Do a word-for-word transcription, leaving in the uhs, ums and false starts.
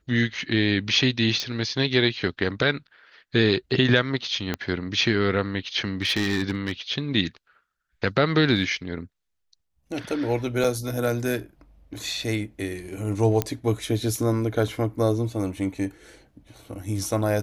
büyük e, bir şey değiştirmesine gerek yok. Yani ben e, eğlenmek için yapıyorum. Bir şey öğrenmek için, bir şey edinmek için değil. Ya ben böyle düşünüyorum. Ya tabii orada biraz da herhalde şey e, robotik bakış açısından da kaçmak lazım sanırım. Çünkü insan hayatı